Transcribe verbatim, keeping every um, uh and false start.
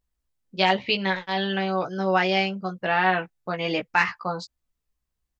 ya al final no, no vaya a encontrar, ponele paz con